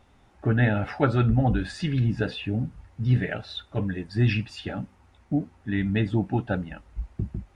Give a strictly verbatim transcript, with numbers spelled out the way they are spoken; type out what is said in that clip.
Connaît un foisonnement de civilisations diverses comme les Égyptiens ou les Mésopotamiens.